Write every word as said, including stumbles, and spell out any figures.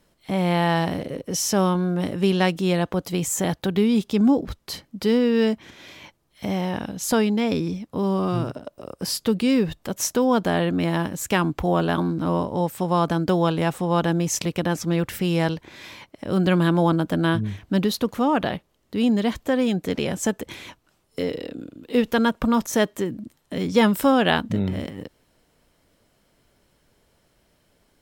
eh, som vill agera på ett visst sätt och du gick emot. Du eh, sa ju nej och mm. stod ut att stå där med skampålen och, och få vara den dåliga, få vara den misslyckade, den som har gjort fel under de här månaderna. Mm. Men du stod kvar där. Du inrättade inte det. Så att, eh, utan att på något sätt jämföra... Mm. Eh,